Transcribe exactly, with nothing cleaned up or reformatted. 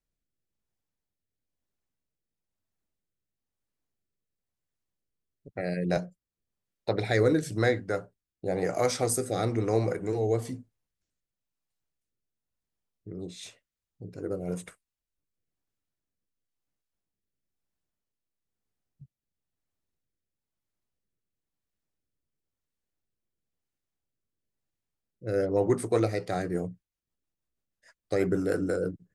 آه لا. طب الحيوان اللي في دماغك ده يعني اشهر صفة عنده ان هو ان هو وفي؟ ماشي. انت تقريبا عرفته. آه موجود في كل حتة عادي اهو. طيب